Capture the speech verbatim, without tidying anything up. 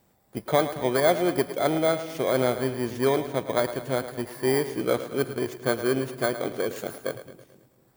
Die Kontroverse gibt Anlass zu einer Revision verbreiteter Klischees über Friedrichs Persönlichkeit und Selbstverständnis.